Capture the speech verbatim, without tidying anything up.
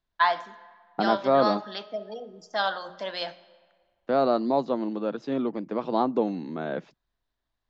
عادي. انا يقعدوا اللي هو فعلا كلية تربية ويشتغلوا التربية. فعلا معظم المدرسين اللي كنت باخد عندهم آه، في